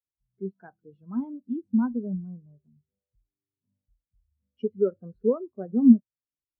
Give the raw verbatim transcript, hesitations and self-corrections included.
Слегка прижимаем и смазываем майонезом. В четвертым слоем кладем